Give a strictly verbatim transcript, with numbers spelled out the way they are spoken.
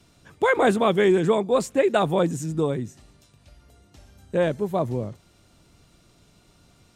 Põe mais uma vez, João. Gostei da voz desses dois. É, por favor.